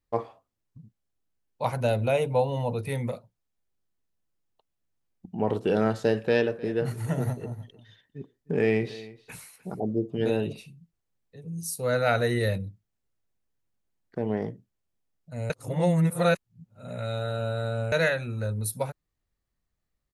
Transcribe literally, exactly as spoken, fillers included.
صح. واحدة قبلها يبقى هما مرتين بقى. مرتين انا سألتها لك ايه ده. ماشي. عدت منك. ماشي. السؤال عليا يعني. تمام. آه، خموه من فرق. آه، شارع المصباح.